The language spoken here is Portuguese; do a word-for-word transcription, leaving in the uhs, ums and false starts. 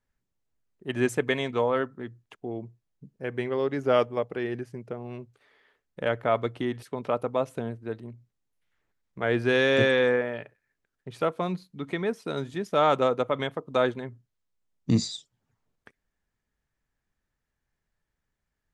Eles recebendo em dólar, e, tipo, é bem valorizado lá para eles, então é, acaba que eles contratam bastante ali. Mas é. A gente tá falando do que mesmo antes disso? Ah, da, da minha faculdade, né? Isso.